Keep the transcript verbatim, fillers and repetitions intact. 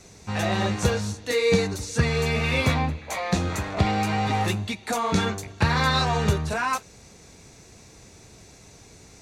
Answers stay the same. You think you're coming out on the top.